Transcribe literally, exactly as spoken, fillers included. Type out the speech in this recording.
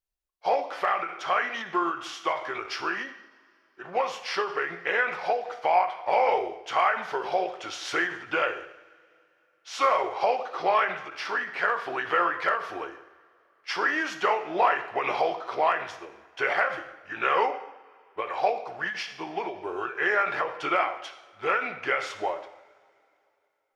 Hulk found a tiny bird stuck in a tree. It was chirping, and Hulk thought, oh, time for Hulk to save the day. So, Hulk climbed the tree carefully, very carefully. Trees don't like when Hulk climbs them. Too heavy, you know? But Hulk reached the little bird and helped it out. Then guess what?